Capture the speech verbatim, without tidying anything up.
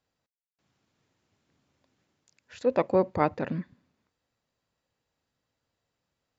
что такое паттерн